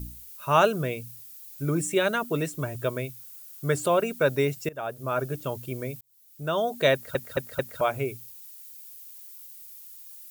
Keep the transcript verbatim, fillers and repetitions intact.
हाल में, Louisiana police महिकमे Missouri प्रदेश जे राॼमार्ग चौकी में नओं क़ैदखानो आहे।